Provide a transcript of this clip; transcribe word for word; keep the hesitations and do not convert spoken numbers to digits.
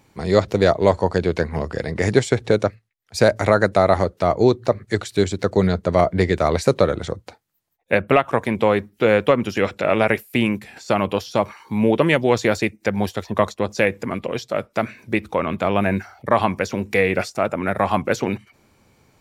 johtavia lohkoketjuteknologioiden kehitysyhtiöitä. Se rakentaa rahoittaa uutta, yksityisyyttä kunnioittavaa digitaalista todellisuutta. BlackRockin toi toimitusjohtaja Larry Fink sanoi tuossa muutamia vuosia sitten, muistaakseni kaksituhattaseitsemäntoista, että Bitcoin on tällainen rahanpesun keidas tai tämmöinen rahanpesun